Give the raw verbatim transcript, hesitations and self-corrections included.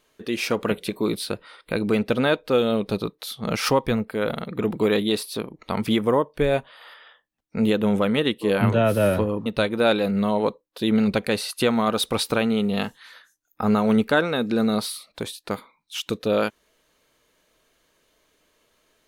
Это еще практикуется. Как бы интернет, вот этот шопинг, грубо говоря, есть там в Европе, я думаю, в Америке, да, в, да. и так далее. Но вот именно такая система распространения, она уникальная для нас. То есть это что-то...